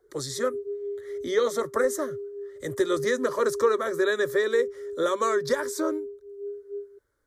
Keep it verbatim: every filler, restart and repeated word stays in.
posición. Y oh, sorpresa, entre los diez mejores quarterbacks de la N F L, Lamar Jackson